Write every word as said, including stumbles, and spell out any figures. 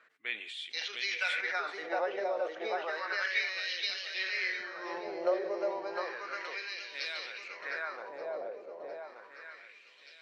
Benissimo. E tutti i trafficanti mi facevano la schifo non li potevo vedere.